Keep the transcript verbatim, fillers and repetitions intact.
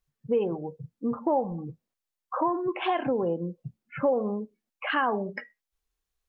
fyw, nghwm, cwm Cerwyn, rhwng, cawg.